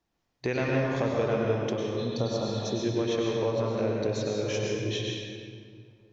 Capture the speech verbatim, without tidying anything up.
دلم نمیخواد برم دکتر، می‌ترسم چیزی باشه و بازم دردسر شروع بشه.